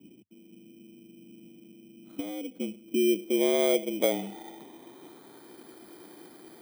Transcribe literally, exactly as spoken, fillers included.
Харьковские свадьбы.